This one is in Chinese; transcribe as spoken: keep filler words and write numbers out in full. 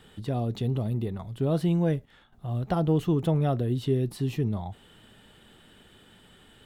比较简短一点哦，主要是因为呃大多数重要的一些资讯哦，